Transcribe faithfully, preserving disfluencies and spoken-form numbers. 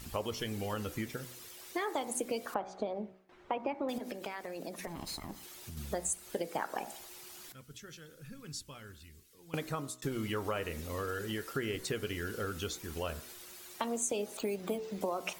publishing more in the future? No, that is a good question. I definitely have been gathering information. Mm-hmm. Let's put it that way. Now, Patricia, who inspires you when it comes to your writing or your creativity or, or just your life? I would say through this book